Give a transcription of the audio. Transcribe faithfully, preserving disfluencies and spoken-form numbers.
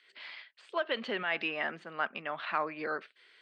slip into my D Ms and let me know how you're